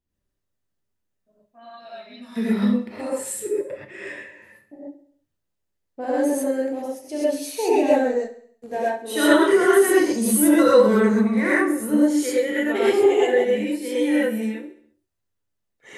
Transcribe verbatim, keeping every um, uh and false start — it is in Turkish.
Pas. Bana sana paslayacak hiçbir şey gelmedi. Şu an sadece ismi doldurdum biliyor musun? Şeyleri de başka bir şeyi yazayım.